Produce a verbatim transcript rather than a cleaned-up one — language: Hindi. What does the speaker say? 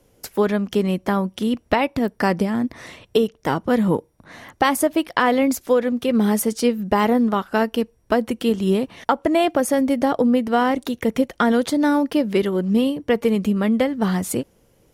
फोरम के नेताओं की बैठक का ध्यान एकता पर हो। पैसिफिक आइलैंड्स फोरम के महासचिव बैरन वाका के पद के लिए अपने पसंदीदा उम्मीदवार की कथित आलोचनाओं के विरोध में प्रतिनिधिमंडल वहां से